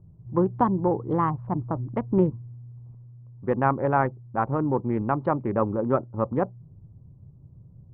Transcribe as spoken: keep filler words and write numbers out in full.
với toàn bộ là sản phẩm đất nền. Vietnam Airlines đạt hơn một nghìn năm trăm tỷ đồng lợi nhuận hợp nhất